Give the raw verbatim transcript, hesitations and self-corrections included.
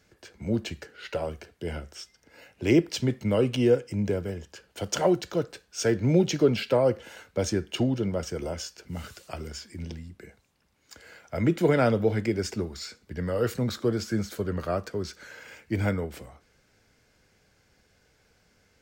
Mutig, stark, beherzt. Lebt mit Neugier in der Welt. Vertraut Gott, seid mutig und stark. Was ihr tut und was ihr lasst, macht alles in Liebe. Am Mittwoch in einer Woche geht es los mit dem Eröffnungsgottesdienst vor dem Rathaus in Hannover.